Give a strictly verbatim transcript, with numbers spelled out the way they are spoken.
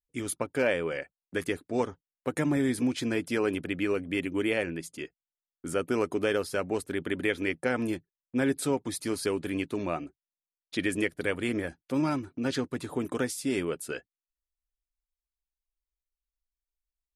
и успокаивая до тех пор, пока мое измученное тело не прибило к берегу реальности. Затылок ударился об острые прибрежные камни, на лицо опустился утренний туман. Через некоторое время туман начал потихоньку рассеиваться.